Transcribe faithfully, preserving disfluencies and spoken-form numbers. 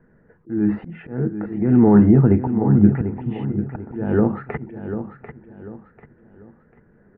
Le Seychelles peut également lire les commandes de clichés, alors script, alors script, alors script.